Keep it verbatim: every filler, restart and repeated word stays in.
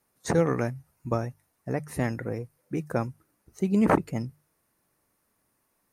Children by Alexandre become significant.